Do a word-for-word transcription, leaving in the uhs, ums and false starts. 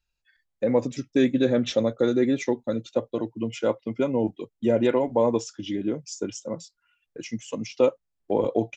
Hem Atatürk'le ilgili hem Çanakkale'yle ilgili çok hani kitaplar okudum, şey yaptım falan oldu. Yer yer ama bana da sıkıcı geliyor ister istemez. E çünkü sonuçta o, o